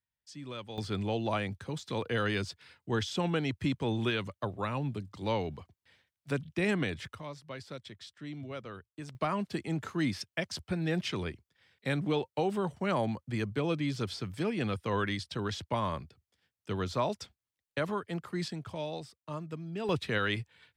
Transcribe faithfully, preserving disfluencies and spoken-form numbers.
Sea levels in low-lying coastal areas where so many people live around the globe. The damage caused by such extreme weather is bound to increase exponentially and will overwhelm the abilities of civilian authorities to respond. The result? Ever-increasing calls on the military